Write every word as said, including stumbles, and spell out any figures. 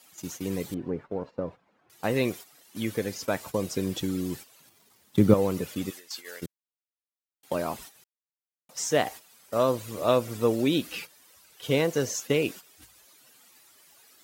C C, and they beat Wake Forest. So I think you could expect Clemson to to go undefeated this year and playoff set of of the week. Kansas State